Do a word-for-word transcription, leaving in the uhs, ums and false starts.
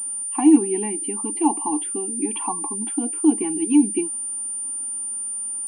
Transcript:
还有一类结合轿跑车与敞篷车特点的硬顶